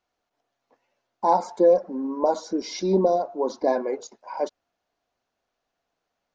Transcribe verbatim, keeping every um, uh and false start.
After Matsushima was damaged, Hashimoto